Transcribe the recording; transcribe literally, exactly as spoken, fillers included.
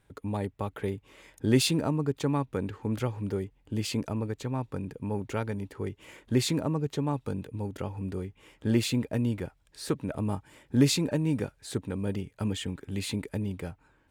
ꯃꯥꯏ ꯄꯥꯛꯈ꯭ꯔꯦ꯫ ꯂꯤꯁꯤꯡ ꯑꯃꯒ ꯆꯃꯥꯄꯟ ꯍꯨꯝꯗ꯭ꯔꯥꯍꯨꯝꯗꯣꯏ, ꯂꯤꯁꯤꯡ ꯑꯃꯒ ꯆꯃꯥꯄꯟ ꯃꯧꯗ꯭ꯔꯥꯒ ꯅꯤꯊꯣꯏ, ꯂꯤꯁꯤꯡ ꯑꯃꯒ ꯆꯃꯥꯄꯟ ꯃꯧꯗ꯭ꯔꯥꯍꯨꯝꯗꯣꯏ, ꯂꯤꯁꯤꯡ ꯑꯅꯤꯒ ꯁꯨꯞꯅ ꯑꯃ, ꯂꯤꯁꯤꯡ ꯑꯅꯤꯒ ꯁꯨꯞꯅ ꯃꯔꯤ, ꯑꯃꯁꯨꯡ ꯂꯤꯁꯤꯡ ꯑꯅꯤꯒ